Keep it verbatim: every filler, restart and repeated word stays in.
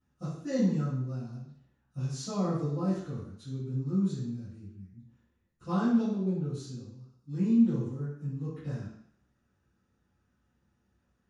A thin young lad, a hussar of the Life Guards who had been losing that evening, climbed on the windowsill, leaned over, and looked out.